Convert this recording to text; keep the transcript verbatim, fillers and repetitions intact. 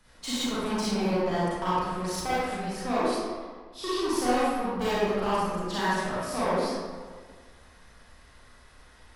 Chichikov intimated that, out of respect for his host, he himself would bear the cost of the transfer of souls.